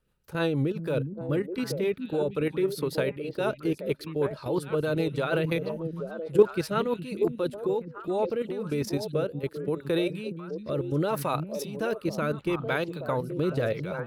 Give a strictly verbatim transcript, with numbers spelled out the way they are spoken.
संस्थाएं मिलकर multi state cooperative society का एक एक्सपोर्ट हाउस बनाने जा रहे हैं, जो किसानों की उपज को कोऑपरेटिव बेसिस पर एक्सपोर्ट करेगी और मुनाफा सीधा किसान के बैंक अकाउंट में जाएगा।